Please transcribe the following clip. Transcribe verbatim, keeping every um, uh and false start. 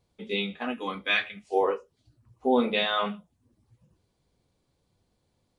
thing, kind of going back and forth, pulling down.